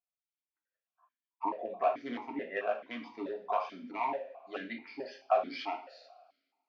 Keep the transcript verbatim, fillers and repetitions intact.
El complex edifici era dins d'un cos central i annexos adossats.